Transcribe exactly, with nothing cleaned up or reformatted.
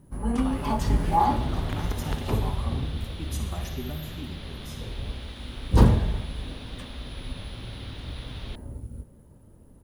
vorkommen, wie zum Beispiel beim Fliegenpilz.